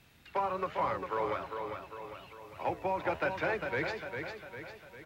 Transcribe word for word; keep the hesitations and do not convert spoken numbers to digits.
Spot on the farm for a while. I hope Paul's got that tank fixed.